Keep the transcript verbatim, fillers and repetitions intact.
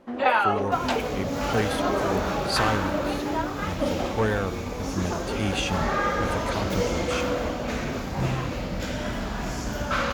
for a place for silence, and for prayer, and for meditation, and for contemplation.